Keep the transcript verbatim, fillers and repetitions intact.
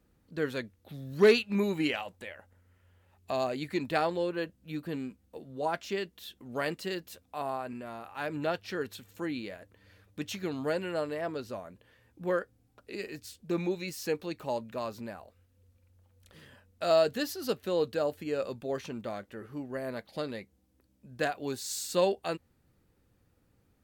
There's a great movie out there. Uh, you can download it. You can watch it, rent it on, uh, I'm not sure it's free yet, but you can rent it on Amazon, where it's the movie's simply called Gosnell. Uh, this is a Philadelphia abortion doctor who ran a clinic that was so un-